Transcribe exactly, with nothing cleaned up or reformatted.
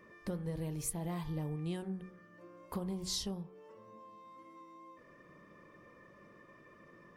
donde realizarás la unión con el yo.